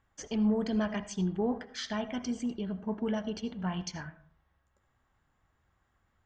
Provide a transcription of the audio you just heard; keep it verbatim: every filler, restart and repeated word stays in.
Im Modemagazin Vogue steigerte sie ihre Popularität weiter.